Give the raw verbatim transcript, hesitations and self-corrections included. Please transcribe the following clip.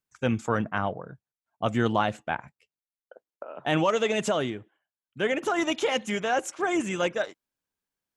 them for an hour of your life back. And what are they going to tell you? They're going to tell you they can't do that. That's crazy. Like,